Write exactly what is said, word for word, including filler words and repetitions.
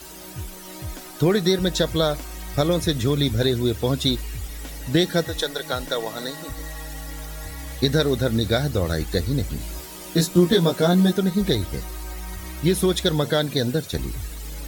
थोड़ी देर में चपला फलों से झोली भरे हुए पहुंची। देखा तो चंद्रकांता वहां नहीं। इधर उधर निगाह दौड़ाई, कहीं नहीं। इस टूटे मकान में तो नहीं गई है, ये सोचकर मकान के अंदर चली।